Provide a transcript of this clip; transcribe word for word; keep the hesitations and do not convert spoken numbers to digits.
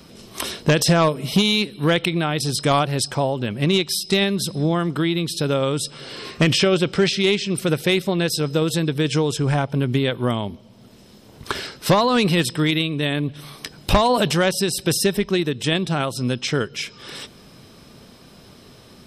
That's how he recognizes God has called him. And he extends warm greetings to those and shows appreciation for the faithfulness of those individuals who happen to be at Rome. Following his greeting, then, Paul addresses specifically the Gentiles in the church.